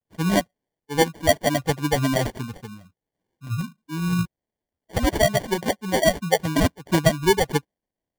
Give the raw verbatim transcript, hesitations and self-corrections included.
trainiert, wir werden vielleicht dann darüber hinaus telefonieren. Mhm. Kann es sein, dass wir trotzdem in der ersten Woche merkt, okay, dein Blutdruck